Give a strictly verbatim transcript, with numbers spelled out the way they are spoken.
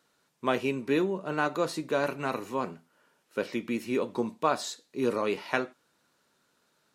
Mae hi'n byw yn agos i Gaernarfon, felly bydd hi o gwmpas i roi help.